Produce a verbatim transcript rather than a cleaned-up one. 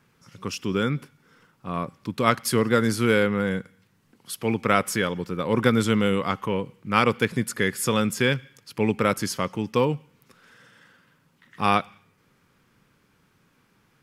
ako študent. A túto akciu organizujeme v spolupráci, alebo teda organizujeme ju ako Národ technickej excelencie v spolupráci s fakultou. A